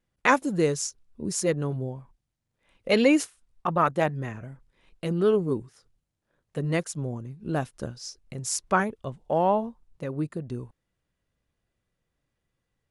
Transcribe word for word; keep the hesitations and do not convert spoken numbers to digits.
After this, we said no more, at least about that matter, and little Ruth, the next morning, left us in spite of all that we could do.